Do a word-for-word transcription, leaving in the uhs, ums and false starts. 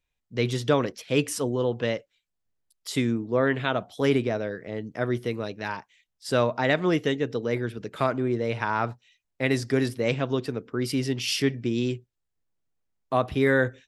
They just don't. It takes a little bit to learn how to play together and everything like that. So I definitely think that the Lakers, with the continuity they have and as good as they have looked in the preseason, should be up here.